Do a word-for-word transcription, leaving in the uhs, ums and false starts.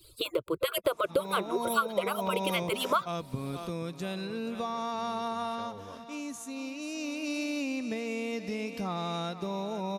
இந்த புத்தகத்தை மட்டும் நான் நூறாவது தடவை படிக்கிறேன் தெரியுமா? अब तो जलवा इसी में दिखा दो.